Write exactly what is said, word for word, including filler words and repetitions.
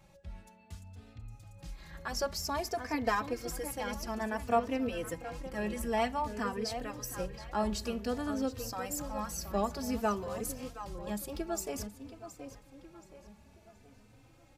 As opções do cardápio você seleciona na própria mesa, então eles levam o tablet para você, onde tem todas as opções com as fotos e valores, e assim que você